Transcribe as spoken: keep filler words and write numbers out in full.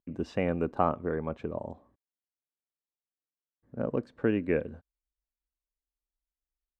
the sand the top very much at all. That looks pretty good.